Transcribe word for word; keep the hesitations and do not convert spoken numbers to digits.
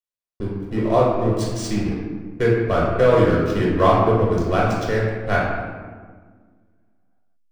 The odd mood succeeded. Hit by failure, she had robbed him of his last chance at